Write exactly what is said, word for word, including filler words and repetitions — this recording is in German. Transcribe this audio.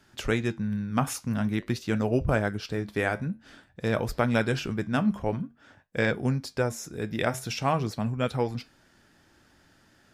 tradeten Masken angeblich, die in Europa hergestellt werden, äh, aus Bangladesch und Vietnam kommen äh, und dass äh, die erste Charge, es waren hunderttausend